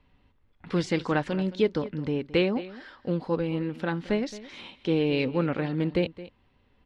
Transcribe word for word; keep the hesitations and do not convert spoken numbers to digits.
Pues el corazón inquieto de Theo, un joven francés que, bueno, realmente